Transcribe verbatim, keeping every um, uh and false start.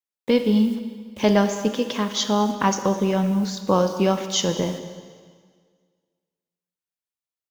ببین، پلاستیک کفش‌هام از اقیانوس بازیافت شده.